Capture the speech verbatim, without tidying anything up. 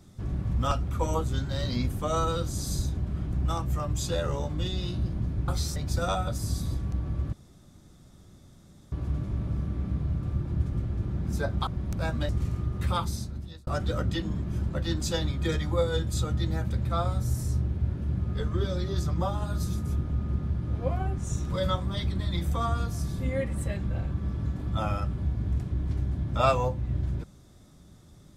Not causing any fuss, not from Sarah or me, us makes us. So that meant cuss. I, I didn't I didn't say any dirty words, so I didn't have to cuss. It really is a must. What? We're not making any fuss. You already said that. Uh, oh well.